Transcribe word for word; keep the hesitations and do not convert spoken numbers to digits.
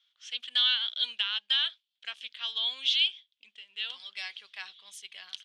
Sempre dá uma andada pra ficar longe, entendeu? Um lugar que o carro consiga